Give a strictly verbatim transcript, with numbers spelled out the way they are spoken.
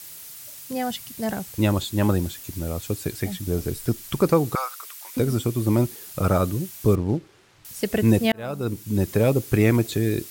Нямаше кит на Радо. Нямаш, няма да имаше кит на Радо, защото всеки ще гледа себе. Тук това го казах като контекст, защото за мен Радо, първо, се не, трябва да, не трябва да приеме, че